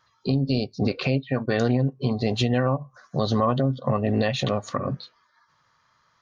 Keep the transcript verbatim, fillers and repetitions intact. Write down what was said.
Indeed, the Cate Rebellion in the general was modelled on the National Front.